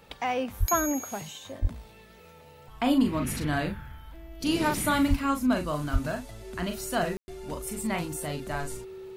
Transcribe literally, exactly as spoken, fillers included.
A fan question. Amy wants to know, do you have Simon Cowell's mobile number? And if so, what's his name saved as?